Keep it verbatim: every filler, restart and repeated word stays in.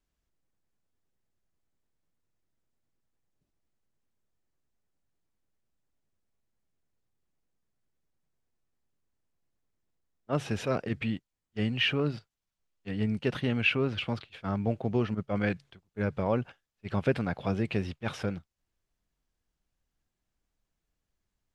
Non, c'est ça. Et puis, il y a une chose, il y a il y a une quatrième chose, je pense qu'il fait un bon combo, je me permets de te couper la parole, c'est qu'en fait, on a croisé quasi personne.